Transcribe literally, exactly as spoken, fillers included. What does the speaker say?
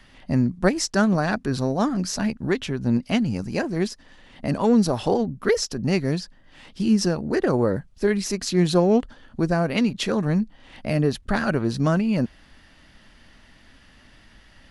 And Brace Dunlap is a long sight richer than any of the others, and owns a whole grist of niggers. He's a widower, thirty-six years old, without any children, and is proud of his money and